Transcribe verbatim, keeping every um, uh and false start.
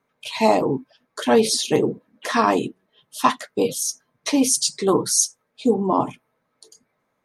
rhew, croesryw, caib, ffacbys, clust dlws, hiwmor.